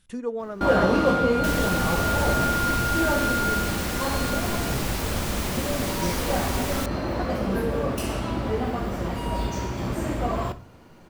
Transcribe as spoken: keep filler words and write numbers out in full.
two to one on the